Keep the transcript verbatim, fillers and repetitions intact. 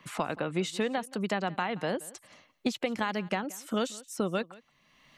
Folge. Wie schön, dass du wieder dabei bist. Ich bin gerade ganz frisch zurück